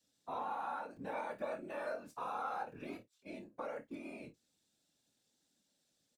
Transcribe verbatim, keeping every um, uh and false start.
All Nathaniels are rich in protein.